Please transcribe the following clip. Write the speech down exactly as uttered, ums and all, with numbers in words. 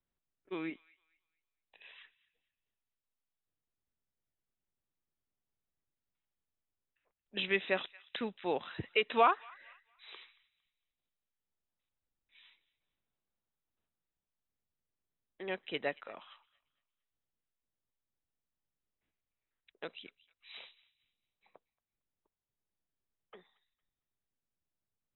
Oui. Je vais faire tout pour. Et toi? Ok, d'accord. Ok.